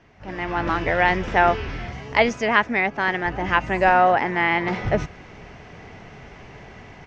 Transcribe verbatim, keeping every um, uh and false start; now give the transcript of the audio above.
And then one longer run. So I just did a half marathon a month and a half ago, and then a